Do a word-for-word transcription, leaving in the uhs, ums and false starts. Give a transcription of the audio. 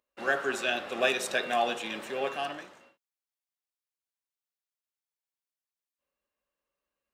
represent the latest technology in fuel economy.